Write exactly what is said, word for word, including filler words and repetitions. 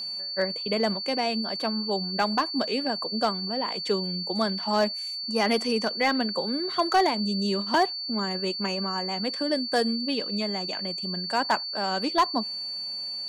thì đây là một cái bang ở trong vùng Đông Bắc Mỹ và cũng gần với lại trường của mình thôi. Dạo này thì thật ra mình cũng không có làm gì nhiều hết ngoài việc mày mò làm mấy thứ linh tinh. Ví dụ như là dạo này thì mình có tập uh, viết lách một